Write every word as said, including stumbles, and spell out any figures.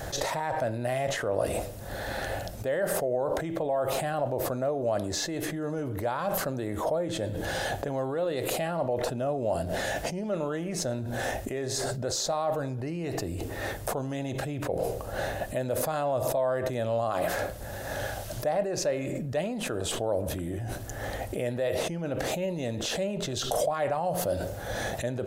just happen naturally. Therefore, people are accountable for no one. You see, if you remove God from the equation, then we're really accountable to no one. Human reason is the sovereign deity for many people and the final authority in life. That is a dangerous worldview in that human opinion changes quite often, and the